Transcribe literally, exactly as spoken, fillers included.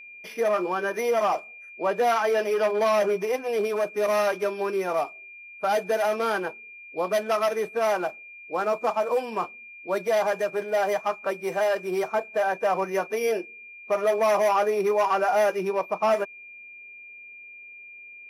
مبشرا ونذيرا وداعيا إلى الله بإذنه وسراجا منيرا، فأدى الأمانة وبلغ الرسالة ونصح الأمة وجاهد في الله حق جهاده حتى أتاه اليقين، صلى الله عليه وعلى آله وصحابه.